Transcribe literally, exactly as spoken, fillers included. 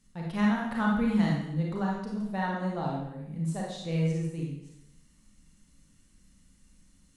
I cannot comprehend the neglect of a family library in such days as these.